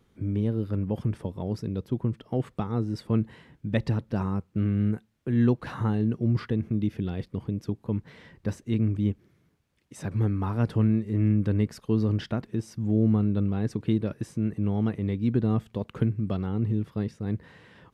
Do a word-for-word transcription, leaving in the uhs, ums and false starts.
mehreren Wochen voraus in der Zukunft auf Basis von Wetterdaten, lokalen Umständen, die vielleicht noch hinzukommen, dass irgendwie, ich sag mal, Marathon in der nächstgrößeren Stadt ist, wo man dann weiß, okay, da ist ein enormer Energiebedarf, dort könnten Bananen hilfreich sein.